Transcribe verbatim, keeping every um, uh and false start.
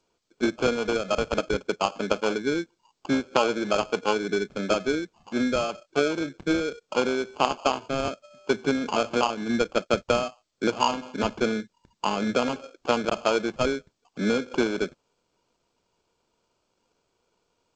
நடத்தப்பட்டதற்கு தாக்கங்களுக்கு நடத்தப்பட்டு இருக்கின்றது. இந்த போருக்கு ஒரு சாட்டாக அவர்களால் இந்த சட்டத்தை லுஹான்ஸ் மற்றும் டொனட்ஸ்க் போன்ற பகுதிகள் நிறுத்தி